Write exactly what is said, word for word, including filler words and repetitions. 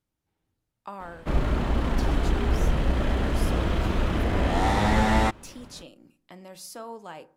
our teachers are so teaching, and they're so like